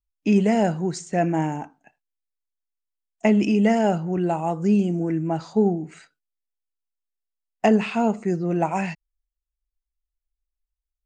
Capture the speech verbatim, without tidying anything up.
إله السماء، الإله العظيم المخوف، الحافظ العهد